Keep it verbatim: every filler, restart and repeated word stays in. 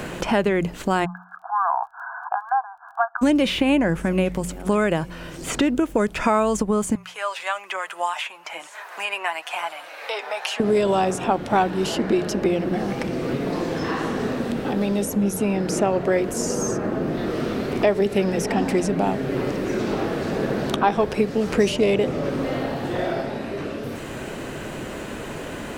tethered flying squirrel. Linda Shaner from Naples, Florida, stood before Charles Willson Peale's Young George Washington, leaning on a cannon. It makes you realize how proud you should be to be an American. I mean, this museum celebrates everything this country's about. I hope people appreciate it.